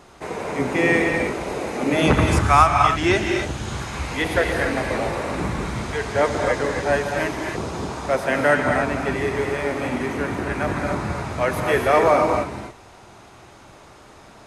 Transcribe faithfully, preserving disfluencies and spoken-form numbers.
क्योंकि हमें इस काम के लिए ये शर्ट पहनना पड़ा, क्योंकि डब एडवर्टाइजमेंट का स्टैंडर्ड बनाने के लिए जो है हमें ये शर्ट पहनना पड़ा। और इसके अलावा